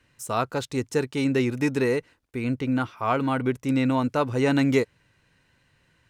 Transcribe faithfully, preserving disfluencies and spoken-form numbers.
ಸಾಕಷ್ಟ್ ಎಚ್ಚರ್ಕೆಯಿಂದ ಇರ್ದಿದ್ರೆ ಪೇಂಟಿಂಗ್ನ ಹಾಳ್ ಮಾಡ್ಬಿಡ್ತೀನೇನೋ ಅಂತ ಭಯ ನಂಗೆ.